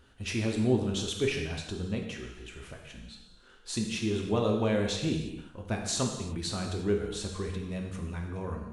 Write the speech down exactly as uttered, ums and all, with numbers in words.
and she has more than a suspicion as to the nature of his reflections, since she is well aware as he of that something besides a river separating them from Llangorren.